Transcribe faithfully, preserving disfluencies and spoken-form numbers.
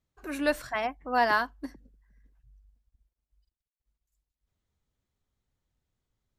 Je le ferai, voilà.